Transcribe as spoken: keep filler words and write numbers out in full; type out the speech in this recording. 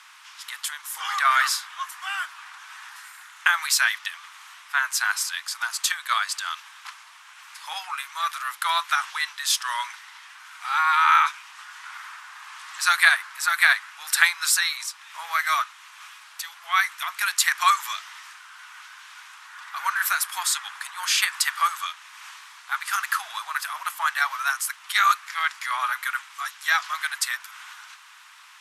Let's get to him before he dies. And we saved him. Fantastic. So that's two guys done. Holy mother of God, that wind is strong. Ah! It's okay. It's okay. We'll tame the seas. Oh my God. Why? I'm going to tip over. I wonder if that's possible. Can your ship tip over? That'd be kind of cool. I want to. I want to find out whether that's the. Oh, good God! I'm gonna. Uh, yeah, I'm gonna tip.